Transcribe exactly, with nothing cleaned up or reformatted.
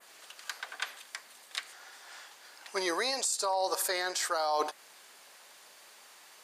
When you reinstall the fan shroud,